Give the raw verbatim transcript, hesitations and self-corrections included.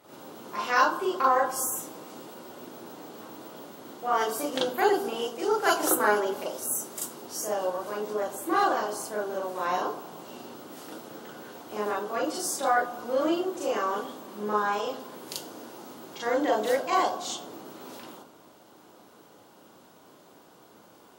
I have the arcs, while I'm sitting in front of me, they look like a smiley face. So we're going to let it smile at us for a little while. And I'm going to start gluing down my turned under edge.